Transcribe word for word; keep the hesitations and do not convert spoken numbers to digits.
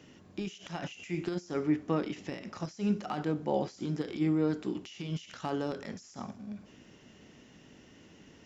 Each touch triggers a ripple effect, causing the other balls in the area to change colour and sound.